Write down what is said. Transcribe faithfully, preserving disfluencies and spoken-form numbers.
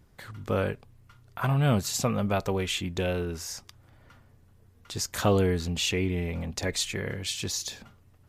but I don't know. It's just something about the way she does just colors and shading and texture. It's just,